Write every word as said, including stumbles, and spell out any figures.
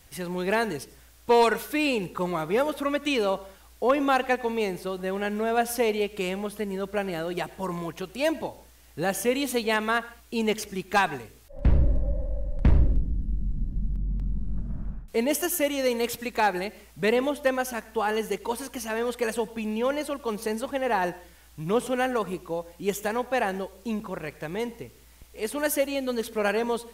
noticias muy grandes. Por fin, como habíamos prometido, hoy marca el comienzo de una nueva serie que hemos tenido planeado ya por mucho tiempo. La serie se llama Inexplicable. En esta serie de Inexplicable veremos temas actuales de cosas que sabemos que las opiniones o el consenso general no suenan lógico y están operando incorrectamente. Es una serie en donde exploraremos